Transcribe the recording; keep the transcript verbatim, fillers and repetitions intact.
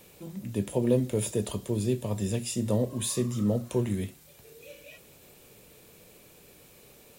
Des problèmes peuvent être posés par des accidents ou sédiments pollués.